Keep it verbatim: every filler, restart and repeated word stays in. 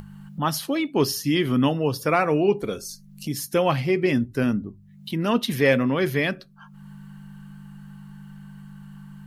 Mas foi impossível não mostrar outras que estão arrebentando, que não tiveram no evento.